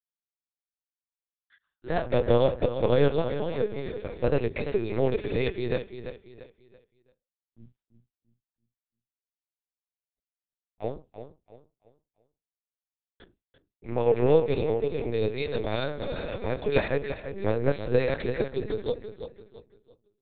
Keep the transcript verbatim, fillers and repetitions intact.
لا ده ده تغير لا تغير بدل الكسر المولد اللي هي فيه ده ما هو الراجل الموجود من الذين معاه معاه كل حاجة مع الناس زي أكل أكل بالظبط